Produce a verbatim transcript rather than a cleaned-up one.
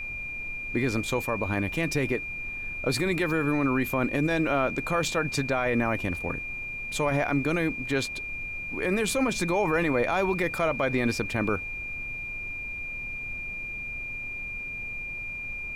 because I'm so far behind. I can't take it. I was going to give everyone a refund, and then uh, the car started to die, and now I can't afford it. So I ha- I'm going to just... And there's so much to go over anyway. I will get caught up by the end of September.